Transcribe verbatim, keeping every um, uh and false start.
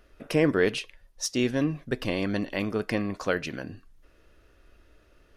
At Cambridge, Stephen became an Anglican clergyman.